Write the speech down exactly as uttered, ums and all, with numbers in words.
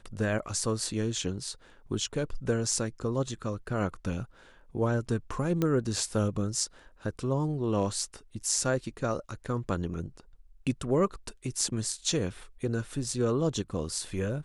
their associations, which kept their psychological character, while the primary disturbance had long lost its psychical accompaniment. It worked its mischief in a physiological sphere,